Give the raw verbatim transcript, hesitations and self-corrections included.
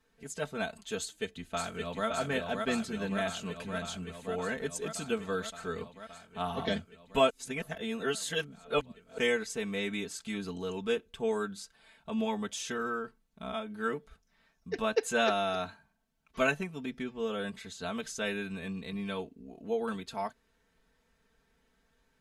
It's definitely not just fifty-five and over. I mean, I've been to the national convention before. It's it's a diverse crew. Um, okay. But there's fair to say maybe it skews a little bit towards a more mature uh, group. But uh, but I think there'll be people that are interested. I'm excited, and, and, and you know, what we're going to be talking